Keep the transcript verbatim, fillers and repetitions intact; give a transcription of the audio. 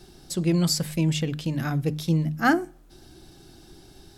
סוגים נוספים של קנאה, וקנאה